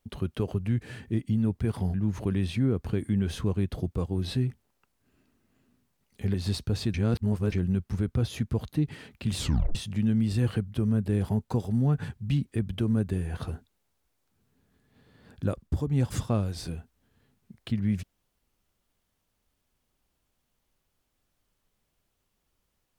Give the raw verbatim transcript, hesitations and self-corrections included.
tordu et inopérant. Elle ouvre les yeux après une soirée trop arrosée. Elle est espacée déjà, elle ne pouvait pas supporter qu'il souffrisse d'une misère hebdomadaire, encore moins bi-hebdomadaire. La première phrase qui lui